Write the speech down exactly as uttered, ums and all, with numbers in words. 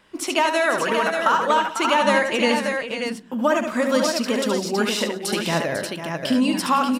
together, or we're doing a potluck together. It is, it is what a privilege to get to worship together. Can you talk